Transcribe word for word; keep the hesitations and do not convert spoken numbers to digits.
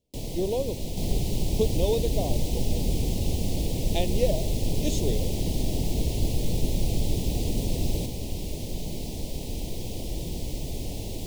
your loyalty. Put no other gods before me. And yet, Israel